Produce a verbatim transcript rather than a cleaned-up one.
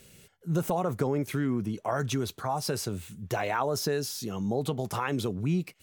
The thought of going through the arduous process of dialysis, you know, multiple times a week,